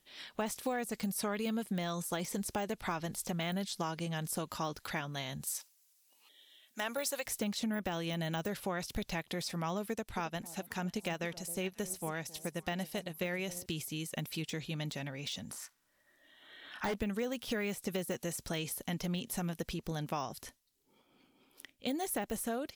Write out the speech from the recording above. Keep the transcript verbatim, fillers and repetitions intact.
Westfor is a consortium of mills licensed by the province to manage logging on so-called Crown lands. Members of Extinction Rebellion and other forest protectors from all over the province have come together to save this forest for the benefit of various species and future human generations. I'd been really curious to visit this place and to meet some of the people involved. In this episode,